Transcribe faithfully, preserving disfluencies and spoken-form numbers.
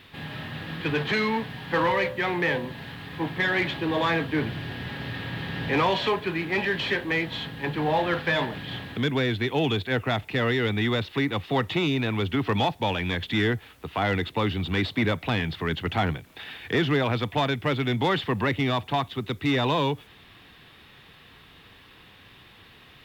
To the two heroic young men who perished in the line of duty, and also to the injured shipmates and to all their families. The Midway is the oldest aircraft carrier in the U S fleet of fourteen and was due for mothballing next year. The fire and explosions may speed up plans for its retirement. Israel has applauded President Bush for breaking off talks with the P L O.